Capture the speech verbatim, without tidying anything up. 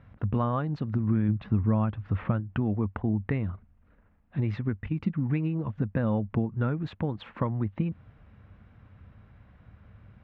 The blinds of the room to the right of the front door were pulled down, and his repeated ringing of the bell brought no response from within.